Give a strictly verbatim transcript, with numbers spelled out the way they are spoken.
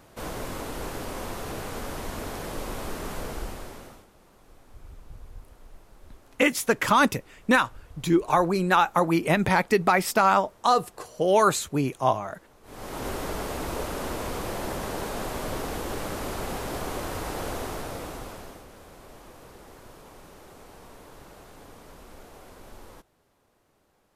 It's the content. Now, do are we not are we impacted by style? Of course we are.